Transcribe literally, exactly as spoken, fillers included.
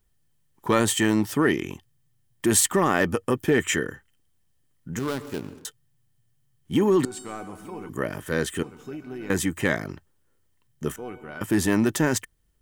Question three. Describe a picture. Directions. You will describe a photograph as completely as you can. The photograph is in the test